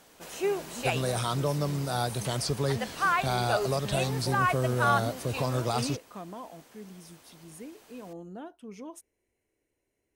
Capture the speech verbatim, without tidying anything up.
Didn't lay a hand on them uh, defensively. Uh, a lot of times, even for uh, for corner glasses. Comment on peut les utiliser et on a toujours